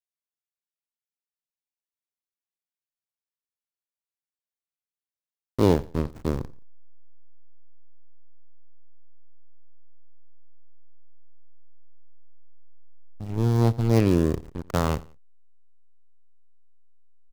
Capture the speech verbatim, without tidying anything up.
うん、うん、うん。自分を褒める時間。